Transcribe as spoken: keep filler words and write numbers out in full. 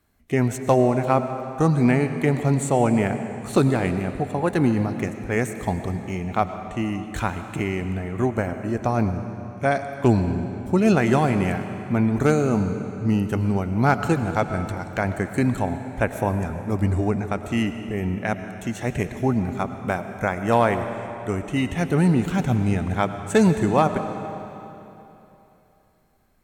เกม Store นะครับรวมถึงในเกมคอนโซลเนี่ยส่วนใหญ่เนี่ยพวกเขาก็จะมี Marketplace ของตนเองนะครับที่ขายเกมในรูปแบบดิจิตอลและกลุ่มผู้เล่นรายย่อยเนี่ยมันเริ่มมีจำนวนมากขึ้นนะครับหลังจากการเกิดขึ้นของแพลตฟอร์มอย่าง Robinhood นะครับที่เป็นแอปที่ใช้เทรดหุ้นนะครับแบบรายย่อยโดยที่แทบจะไม่มีค่าธรรมเนียมนะครับซึ่งถือว่า